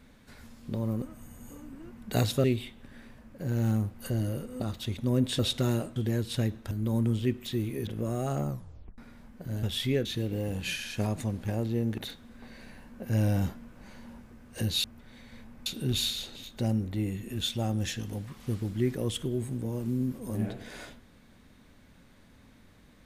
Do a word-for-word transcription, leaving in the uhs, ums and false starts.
Das war ich äh, achtzig, neunzig, was da zu der Zeit neunundsiebzig war, äh, passiert, ist ja der Schah von Persien. Äh, es ist dann die Islamische Republik ausgerufen worden und ja.